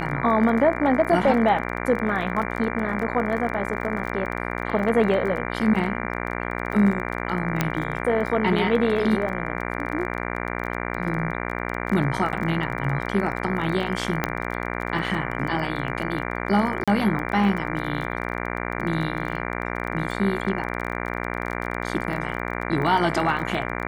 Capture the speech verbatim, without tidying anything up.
อ๋อมันก็มันก็จะเป็นแบบจุดหมายฮอตฮิตนะทุกคนก็จะไปซุปเปอร์มาร์เก็ตคนก็จะเยอะเลยใช่ไหมเออเอาไงดีเจอคนดีไม่ดีอีกเรื่องนึงเหมือนพอร์ตในหนังอะเนาะที่แบบต้องมาแย่งชิงอาหารอะไรอย่างเงี้ยกันอีกแล้วแล้วอย่างน้องแป้งอะมีมีมีที่ที่แบบคิดไว้ไหมหรือว่าเราจะวางแผน